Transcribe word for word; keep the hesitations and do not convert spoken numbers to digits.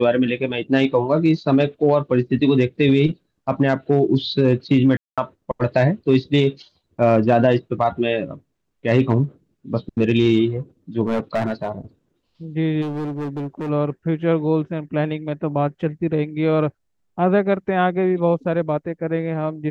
बारे में लेके मैं इतना ही कहूंगा कि समय को और परिस्थिति को देखते हुए ही अपने आप को उस चीज में डालना पड़ता है। तो इसलिए अ, ज्यादा इस पे बात में क्या ही कहूँ, बस मेरे लिए यही है जो मैं कहना चाह रहा हूँ। जी जी बिल्कुल बिल्कुल। और फ्यूचर गोल्स एंड प्लानिंग में तो बात चलती रहेंगी, और आशा करते हैं आगे भी बहुत सारे बातें करेंगे हम,